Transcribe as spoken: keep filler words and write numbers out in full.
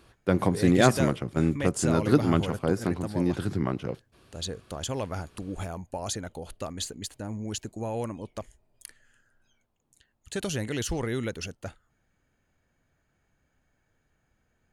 dann kommst du in die erste Mannschaft. Wenn plötzlich in der dritten Mannschaft heißt, dann kommst du in die dritte Mannschaft. Tai se taisi olla vähän tuuheampaa siinä kohtaa, mistä, mistä tämä muistikuva on, mutta se tosiaankin oli suuri yllätys, että